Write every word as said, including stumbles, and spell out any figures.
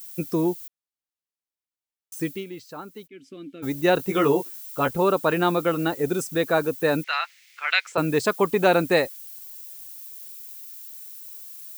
ಅಂತೂ ಸಿಟಿಲಿ ಶಾಂತಿ ಕೆಡಿಸುವಂತ ವಿದ್ಯಾರ್ಥಿಗಳು ಕಠೋರ ಪರಿಣಾಮಗಳನ್ನ ಎದುರಿಸ್ಬೇಕಾಗತ್ತೆ ಅಂತ ಖಡಕ್ ಸಂದೇಶ ಕೊಟ್ಟಿದ್ದಾರಂತೆ.